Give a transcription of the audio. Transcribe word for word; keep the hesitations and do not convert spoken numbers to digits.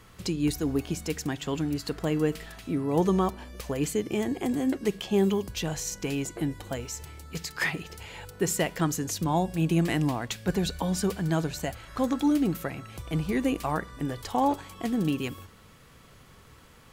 to use the Wikki sticks my children used to play with. You roll them up, place it in, and then the candle just stays in place. It's great. The set comes in small, medium, and large, but there's also another set called the blooming frame, and here they are in the tall and the medium.